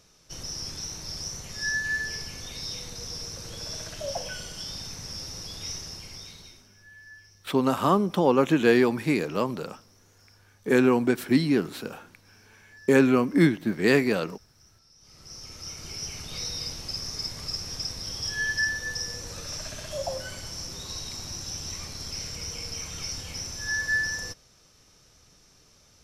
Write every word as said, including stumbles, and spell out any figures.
Så när han talar till dig om helande, eller om befrielse, eller om utvägar,